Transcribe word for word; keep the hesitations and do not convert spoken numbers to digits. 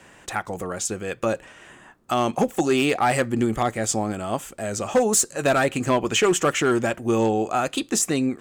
tackle the rest of it. But um, hopefully I have been doing podcasts long enough as a host that I can come up with a show structure that will uh, keep this thing